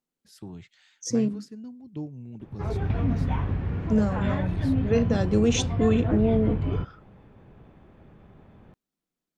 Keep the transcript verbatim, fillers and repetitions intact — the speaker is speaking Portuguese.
pessoas. Sim. Mas você não mudou o mundo pela sua cabeça. Não, não, verdade. O, o, o,